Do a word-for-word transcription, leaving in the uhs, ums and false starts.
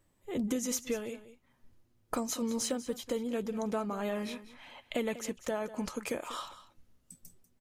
Désespérée, quand son ancien petit ami la demanda en mariage, elle accepta à contre-cœur.